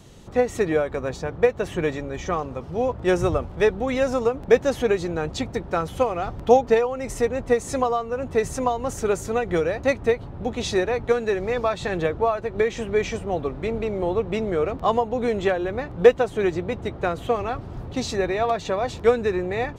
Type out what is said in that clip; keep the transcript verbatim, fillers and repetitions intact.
test ediyor arkadaşlar. Beta sürecinde şu anda bu yazılım ve bu yazılım beta sürecinden çıktıktan sonra T O G T on X'lerini teslim alanların teslim alma sırasına göre tek tek bu kişilere gönderilmeye başlanacak. Bu artık beş yüz beş yüz mü olur, bin bin mi olur bilmiyorum ama bu güncelleme beta süreci bittikten sonra kişilere yavaş yavaş gönderilmeye